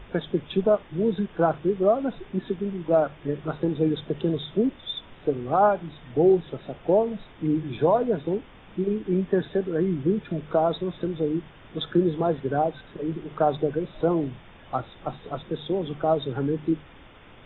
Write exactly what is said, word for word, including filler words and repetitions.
perspectiva, uso e tráfico de drogas. Em segundo lugar, é, nós temos aí os pequenos furtos, celulares, bolsas, sacolas e joias, né? E em terceiro, aí, em último caso, nós temos aí os crimes mais graves, que é aí o caso da agressão, as, as, as pessoas, o caso realmente